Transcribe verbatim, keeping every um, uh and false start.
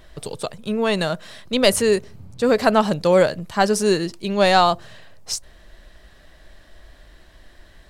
左转，因为呢你每次就会看到很多人他就是因为要